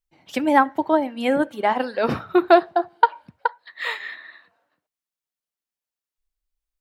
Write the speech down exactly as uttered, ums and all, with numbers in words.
Es que me da un poco de miedo tirarlo.